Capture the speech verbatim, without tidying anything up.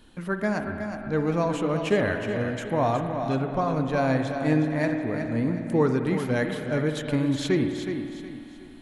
I'd forgotten. There was also a chair, Eric Schwab, that apologized inadequately for the defects of its cane seat.